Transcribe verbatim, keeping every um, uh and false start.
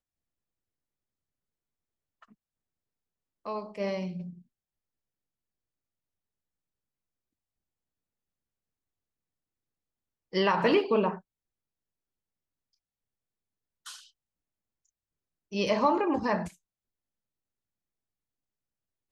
Ok. La película. ¿Y es hombre o mujer?